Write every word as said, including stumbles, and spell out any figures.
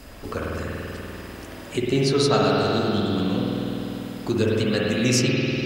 करते हैं। ये तीन सौ साल आगे हुजूर मनो कुदरती मैं दिल्ली से